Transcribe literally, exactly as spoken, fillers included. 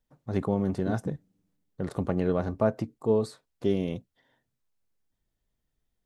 así como mencionaste, de los compañeros más empáticos, que